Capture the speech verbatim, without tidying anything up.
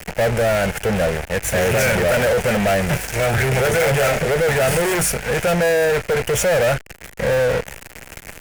πάντα ανοιχτό μυαλό. Έτσι, έτσι, ναι, ήταν ναι. open mind. Βέβαια ο Γιαννούλης ήταν περιπτωσάρα. Ε,